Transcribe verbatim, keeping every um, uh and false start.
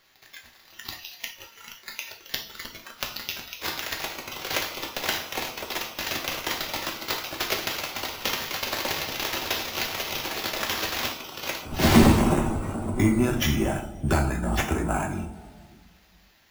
Energia dalle nostre mani.